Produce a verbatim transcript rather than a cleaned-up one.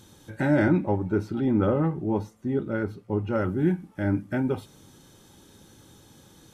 The end of the cylinder was still as Ogilvy and Anderson.